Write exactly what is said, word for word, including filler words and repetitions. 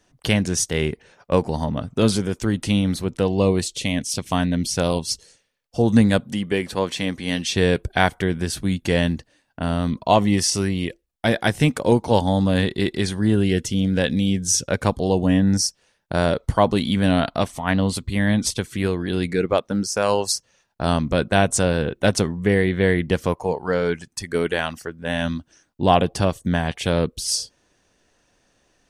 Kansas State, Oklahoma. Those are the three teams with the lowest chance to find themselves holding up the Big twelve championship after this weekend. Um, obviously, I, I think Oklahoma is really a team that needs a couple of wins, uh, probably even a, a finals appearance to feel really good about themselves. Um, but that's a that's a very, very difficult road to go down for them. A lot of tough matchups.